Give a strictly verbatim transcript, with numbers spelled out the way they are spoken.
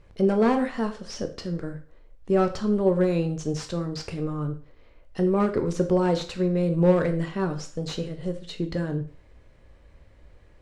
In the latter half of September, the autumnal rains and storms came on, and Margaret was obliged to remain more in the house than she had hitherto done.